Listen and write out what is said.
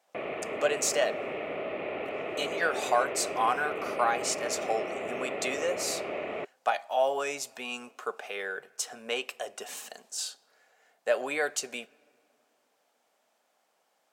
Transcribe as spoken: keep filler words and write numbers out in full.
But instead, in your hearts, honor Christ as holy. And we do this by always being prepared to make a defense. That we are to be